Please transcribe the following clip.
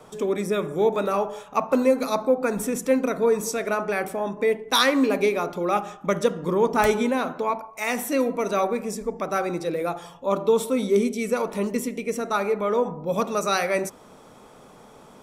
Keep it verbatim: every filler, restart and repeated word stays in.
Stories है वो बनाओ, अपने आपको कंसिस्टेंट रखो इंस्टाग्राम प्लेटफॉर्म पे। टाइम लगेगा थोड़ा, बट जब ग्रोथ आएगी ना तो आप ऐसे ऊपर जाओगे किसी को पता भी नहीं चलेगा। और दोस्तों यही चीज़ है, ऑथेंटिसिटी के साथ आगे बढ़ो, बहुत मजा आएगा।